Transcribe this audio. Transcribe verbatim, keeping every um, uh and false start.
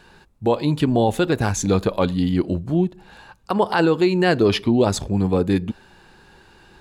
با اینکه موافق تحصیلات عالیه او بود، اما علاقه‌ای نداشت که او از خانواده